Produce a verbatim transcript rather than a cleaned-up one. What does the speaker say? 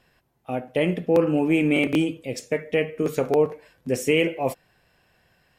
A tentpole movie may be expected to support the sale of